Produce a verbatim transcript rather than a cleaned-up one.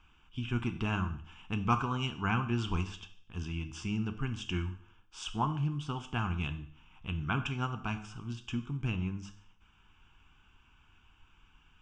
He took it down, and buckling it round his waist, as he had seen the prince do, swung himself down again, and mounting on the backs of his two companions,